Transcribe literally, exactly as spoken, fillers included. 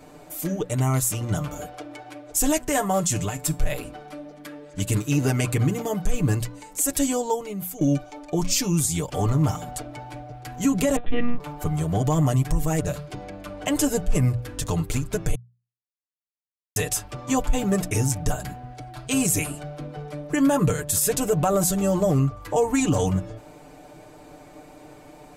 full N R I C number. Select the amount you'd like to pay. You can either make a minimum payment, settle your loan in full, or choose your own amount. You'll get a PIN from your mobile money provider. Enter the PIN to complete the payment. That's it. Your payment is done. Easy. Remember to settle the balance on your loan or reloan